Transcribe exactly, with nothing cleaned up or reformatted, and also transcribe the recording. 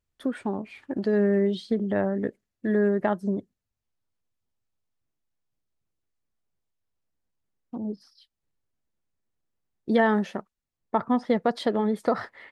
Tout change de Gilles euh, le, le Gardinier. Oui. Il y a un chat. Par contre, il n'y a pas de chat dans l'histoire.